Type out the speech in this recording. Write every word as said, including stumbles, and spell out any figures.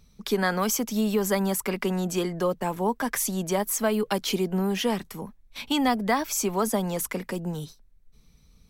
Киноносят ее за несколько недель до того, как съедят свою очередную жертву, иногда всего за несколько дней.